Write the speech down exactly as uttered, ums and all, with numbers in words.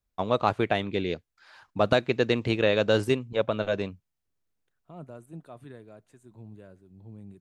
आऊंगा काफी टाइम के लिए। बता कितने दिन ठीक रहेगा, दस दिन या पंद्रह दिन? हाँ, दस दिन काफी रहेगा, अच्छे से घूम जाए घूमेंगे।